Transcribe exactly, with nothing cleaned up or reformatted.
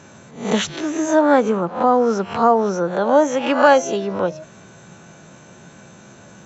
Да что ты заладила? Пауза, пауза. Давай загибайся, ебать.